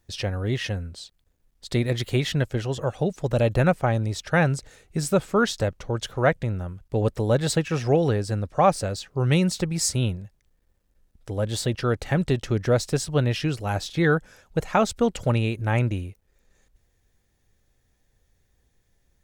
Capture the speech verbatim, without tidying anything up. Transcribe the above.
generations. State education officials are hopeful that identifying these trends is the first step towards correcting them, but what the legislature's role is in the process remains to be seen. The legislature attempted to address discipline issues last year with House Bill twenty-eight ninety.